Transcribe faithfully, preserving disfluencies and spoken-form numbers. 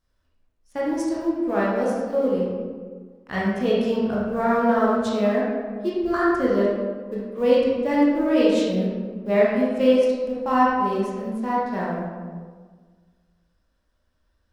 said Mister Hoopdriver slowly, and taking a brown armchair, he planted it with great deliberation where he faced the fireplace and sat down.